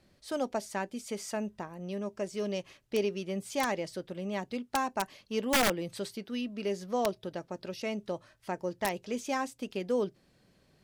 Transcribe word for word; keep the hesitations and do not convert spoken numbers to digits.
Sono passati sessanta anni, un'occasione per evidenziare, ha sottolineato il Papa, il ruolo insostituibile svolto da quattrocento facoltà ecclesiastiche ed oltre